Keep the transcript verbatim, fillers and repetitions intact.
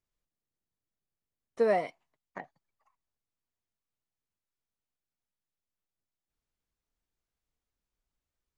对，还